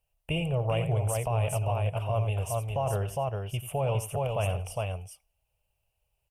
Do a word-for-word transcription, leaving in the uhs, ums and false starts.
Being a right-wing spy among communist plotters, he foils their plans.